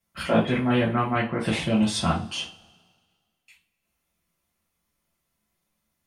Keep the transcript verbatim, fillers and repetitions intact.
Chredir mai yno mae gweddillion y sant.